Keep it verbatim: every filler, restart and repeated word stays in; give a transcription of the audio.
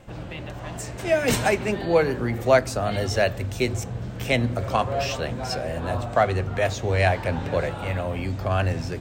There's a big difference. Yeah, I, I think what it reflects on is that the kids can accomplish things, and that's probably the best way I can put it. You know, UConn is the